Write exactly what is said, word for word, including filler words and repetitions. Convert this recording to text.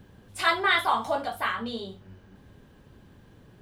ฉันมาสองคนกับสามี